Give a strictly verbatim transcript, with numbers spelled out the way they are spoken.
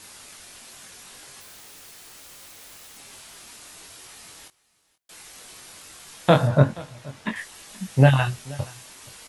那